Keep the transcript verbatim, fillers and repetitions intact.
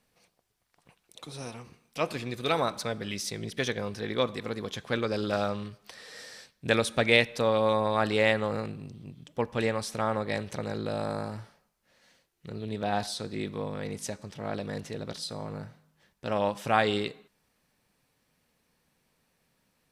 Cos'era? Tra l'altro i film di Futurama sono bellissimi, mi dispiace che non te li ricordi, però tipo c'è quello del, um, dello spaghetto alieno, il polpo alieno strano che entra nel, nell'universo, tipo, e inizia a controllare le menti delle persone. Però Fry